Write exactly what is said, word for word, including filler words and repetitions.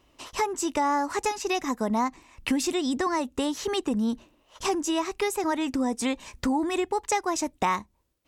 현지가 화장실에 가거나 교실을 이동할 때 힘이 드니 현지의 학교 생활을 도와줄 도우미를 뽑자고 하셨다.